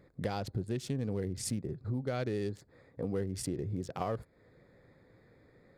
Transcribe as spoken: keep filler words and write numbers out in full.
God's position and where he's seated, who God is and where he's seated. He's our